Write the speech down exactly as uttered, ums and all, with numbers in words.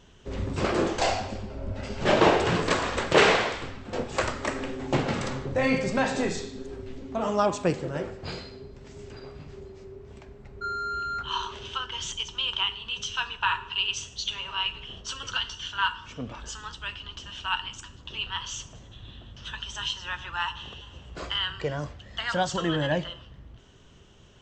Dave, there's messages. Put it on loudspeaker, mate. Oh, Fergus, it's me again. You need to phone me back, please, straight away. Someone's got into the flat. She's gone back. Someone's broken into the flat and it's a complete mess. Frankie's ashes are everywhere. Um, okay, now. So that's what they were, eh?